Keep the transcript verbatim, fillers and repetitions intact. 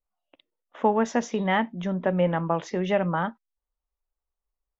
Fou assassinat juntament amb el seu germà